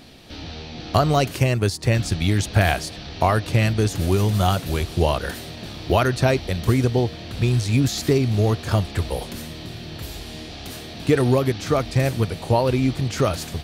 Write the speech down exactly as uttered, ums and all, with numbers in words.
Unlike canvas tents of years past, our canvas will not wick water. Watertight and breathable means you stay more comfortable. Get a rugged truck tent with the quality you can trust for